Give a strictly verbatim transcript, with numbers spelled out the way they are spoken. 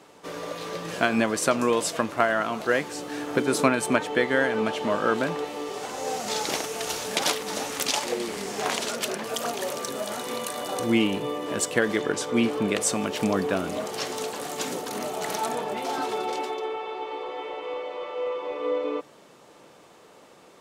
And there was some rules from prior outbreaks, but this one is much bigger and much more urban. We, as caregivers, we can get so much more done.